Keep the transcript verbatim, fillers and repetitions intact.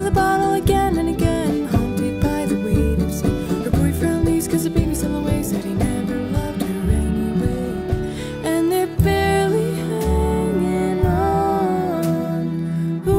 The bottle again and again, haunted by the weight of sin. Her boyfriend leaves cause the baby's on the way, said he never loved her anyway. And they're barely hanging on.